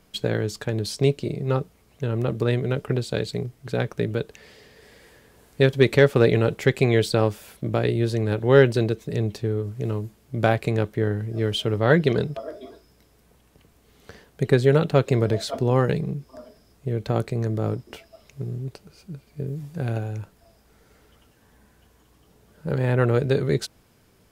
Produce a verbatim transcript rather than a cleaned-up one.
there is kind of sneaky. Not, you know, I'm not blaming, not criticizing exactly, but you have to be careful that you're not tricking yourself by using that words into, into you know, backing up your, your sort of argument. Because you're not talking about exploring, you're talking about, uh, I mean, I don't know, the,